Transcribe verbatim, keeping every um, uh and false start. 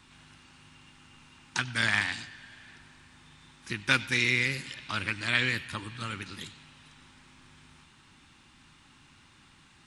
அந்த திட்டத்தையே அவர்கள் நிறைவேற்ற முன்வரவில்லை.